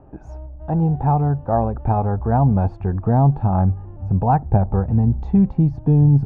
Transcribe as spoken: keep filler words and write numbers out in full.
onion powder, garlic powder, ground mustard, ground thyme, some black pepper, and then two teaspoons